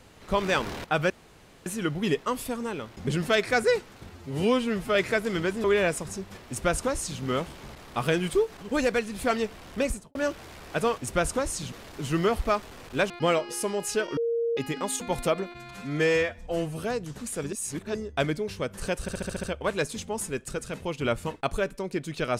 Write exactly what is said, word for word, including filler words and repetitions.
Calm down. Ah vas-y, le bruit il est infernal. Mais je vais me faire écraser. Gros, je vais me faire écraser. Mais vas-y, où est la sortie? Il se passe quoi si je meurs? Ah, rien du tout. Oh, il y a Baldi le fermier. Mec, c'est trop bien. Attends, il se passe quoi si je, je meurs pas? Là, je... Bon alors, sans mentir, le était insupportable. Mais en vrai, du coup, ça veut dire que c'est... Admettons que je sois très très très très très... En fait, la suite, je pense, c'est d'être très très proche de la fin. Après, attends qu'il y ait tout qui rase.